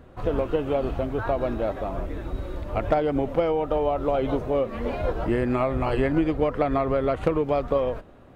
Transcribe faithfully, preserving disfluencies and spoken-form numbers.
లోకేష్ గారు శంకుస్థాపన చేస్తాను. అట్లాగే ముప్పై ఒకటో వార్డులో ఐదు కో ఎనిమిది కోట్ల నలభై లక్షల రూపాయలతో